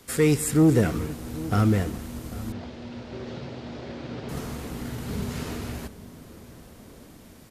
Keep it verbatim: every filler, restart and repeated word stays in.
faith through them. Amen.